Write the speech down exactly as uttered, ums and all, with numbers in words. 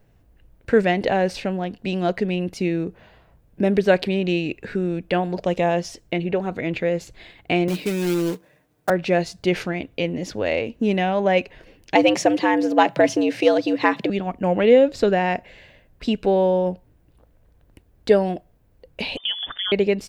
prevent us from like being welcoming to members of our community who don't look like us and who don't have our interests and who are just different in this way, you know? Like, I think sometimes as a Black person, you feel like you have to be normative so that people don't hate against